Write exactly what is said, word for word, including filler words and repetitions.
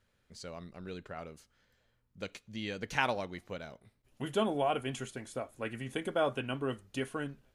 So I'm I'm really proud of the the uh, the catalog we've put out. We've done a lot of interesting stuff. Like if you think about the number of different